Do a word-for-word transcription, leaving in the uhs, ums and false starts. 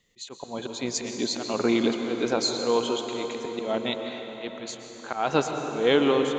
Visto como esos incendios tan horribles, pues desastrosos que, que se llevan eh, eh, pues, casas y pueblos,